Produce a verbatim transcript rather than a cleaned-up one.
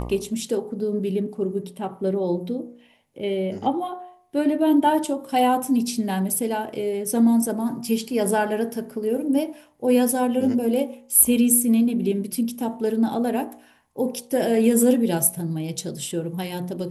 Geçmişte okuduğum bilim kurgu kitapları oldu. Hı Ee, hı. Ama böyle ben daha çok hayatın içinden mesela e, zaman zaman çeşitli yazarlara takılıyorum ve o Hı yazarların hı. böyle serisini ne bileyim bütün kitaplarını alarak o kita- yazarı biraz tanımaya çalışıyorum. Hayata